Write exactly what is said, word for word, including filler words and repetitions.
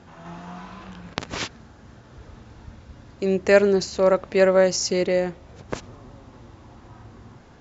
интерны сорок первая серия